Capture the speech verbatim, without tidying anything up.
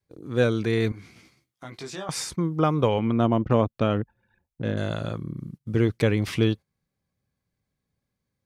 väldigt entusiasm bland dem när man pratar eh, brukarinflytande